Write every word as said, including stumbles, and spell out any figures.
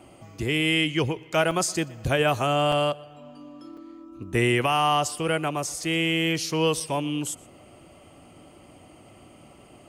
ध्येयुः कर्मसिद्धयः देवासुरनमस्येषु स्वं